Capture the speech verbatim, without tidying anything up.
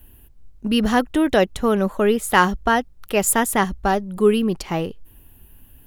বিভাগটোৰ তথ্য অনুসৰি চাহপাত, কেঁচা চাহপাত, গুড়ি মিঠাই